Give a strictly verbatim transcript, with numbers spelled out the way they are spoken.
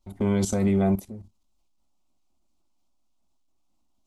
vesaire eventi.